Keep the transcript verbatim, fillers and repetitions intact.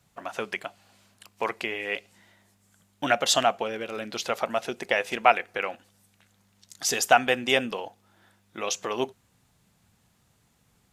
farmacéutica. Porque una persona puede ver a la industria farmacéutica y decir, vale, pero se están vendiendo los productos